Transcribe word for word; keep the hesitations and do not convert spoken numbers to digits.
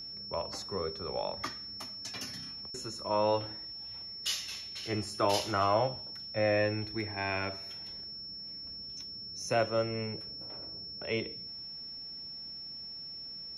well, screw it to the wall. This is all installed now, and we have seven, eight,